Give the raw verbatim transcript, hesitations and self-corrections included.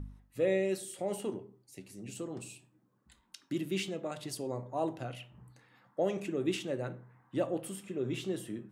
Ve son soru, sekizinci sorumuz. Bir vişne bahçesi olan Alper on kilo vişneden ya otuz kilo vişne suyu